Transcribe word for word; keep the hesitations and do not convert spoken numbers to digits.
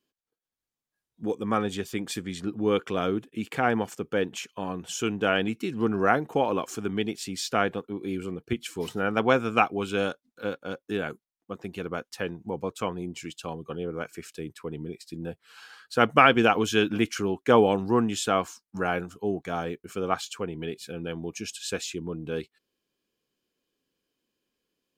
what the manager thinks of his workload. He came off the bench on Sunday and he did run around quite a lot for the minutes he stayed on, he was on the pitch for us. Now, whether that was a, a, a you know, I think he had about ten, well, by the time the injury time had gone, he had about fifteen, twenty minutes, didn't he? So maybe that was a literal, go on, run yourself round all game for the last twenty minutes and then we'll just assess you Monday.